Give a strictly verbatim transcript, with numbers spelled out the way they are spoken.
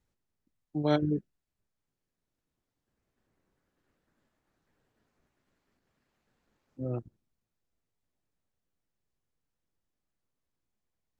Mas, ah,